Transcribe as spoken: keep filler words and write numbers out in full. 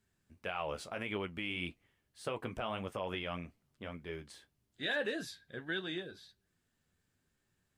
Dallas. I think it would be so compelling with all the young young dudes. Yeah, it is. It really is.